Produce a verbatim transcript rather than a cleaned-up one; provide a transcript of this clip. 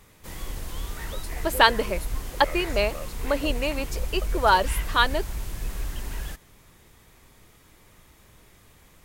ਪਸੰਦ ਹੈ ਅਤੇ ਮੈਂ ਮਹੀਨੇ ਵਿੱਚ ਇੱਕ ਵਾਰ ਸਥਾਨਕ